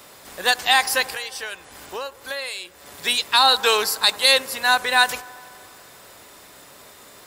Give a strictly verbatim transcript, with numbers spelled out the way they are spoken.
that execration will play the Aldos. Again, sinabi natin